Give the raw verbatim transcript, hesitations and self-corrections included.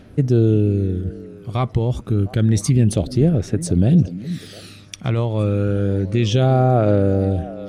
de rapport que qu'Amnesty vient de sortir cette semaine. Alors euh, déjà, euh,